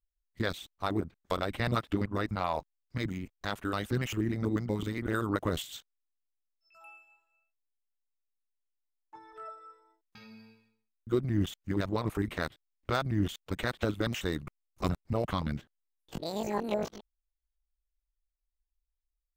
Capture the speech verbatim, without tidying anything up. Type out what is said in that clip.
Yes, I would, but I cannot do it right now. Maybe, after I finish reading the Windows eight error requests. Good news, you have won a free cat. Bad news, the cat has been saved. Uh, no comment.